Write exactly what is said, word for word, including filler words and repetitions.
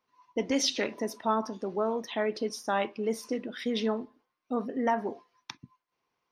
The district is part of the World Heritage Site listed Région of Lavaux.